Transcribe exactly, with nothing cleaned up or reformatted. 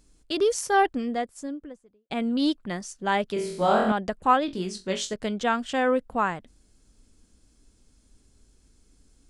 It is certain that simplicity and meekness, like his, were not the qualities which the conjuncture required.